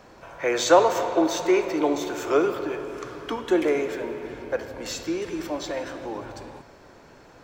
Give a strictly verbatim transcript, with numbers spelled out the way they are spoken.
Hij zelf ontsteekt in ons de vreugde toe te leven met het mysterie van zijn geboorte.